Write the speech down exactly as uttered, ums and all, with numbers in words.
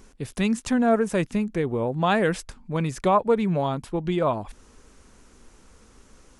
If things turn out as I think they will, Myerst, when he's got what he wants, will be off.